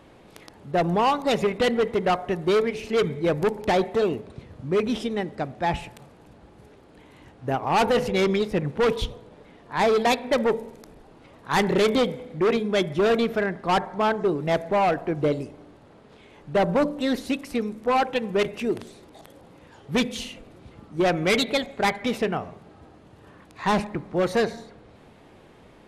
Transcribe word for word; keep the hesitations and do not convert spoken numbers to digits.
The monk has written with Doctor David Slim a book titled Medicine and Compassion. The author's name is Rinpoche. I liked the book and read it during my journey from Kathmandu, Nepal to Delhi. The book gives six important virtues which a medical practitioner has to possess